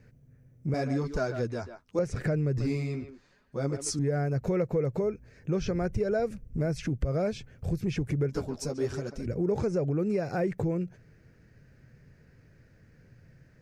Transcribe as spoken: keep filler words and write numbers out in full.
מעליות האגדה. הוא היה שחקן מדהים, הוא היה מצוין, הכל הכל הכל. לא שמעתי עליו מאז שהוא פרש, חוץ משהוא קיבל את החולצה בהיכל התהילה. הוא לא חזר, הוא לא נהיה אייקון